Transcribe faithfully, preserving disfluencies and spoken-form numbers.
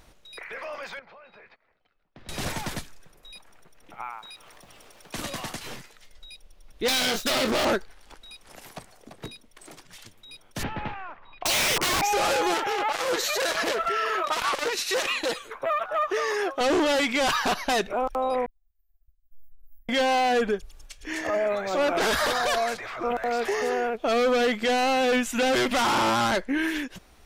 The bomb has been planted. Ah. Yeah, sniper! Oh, sniper! Oh shit! Oh shit! Oh my god! Oh my god! Oh my god! Oh my god! Sniper!